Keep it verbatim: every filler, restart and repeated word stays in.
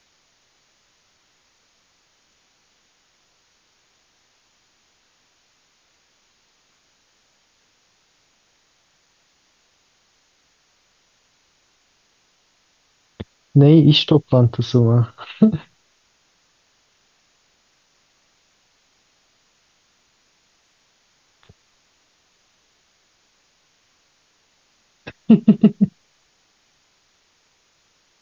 Ne iş toplantısı mı?